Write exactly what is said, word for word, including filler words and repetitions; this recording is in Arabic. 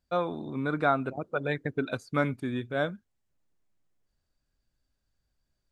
ونرجع عند الحته اللي هي كانت الاسمنت دي، فاهم؟